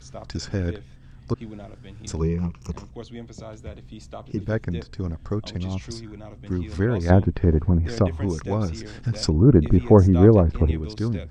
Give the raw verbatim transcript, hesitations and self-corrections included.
stopped his head. He would not have been here. And of course, we emphasize that if he stopped at he beckoned dip, to an approaching officer, grew very agitated when he saw who it was, and saluted before he realized what he was doing.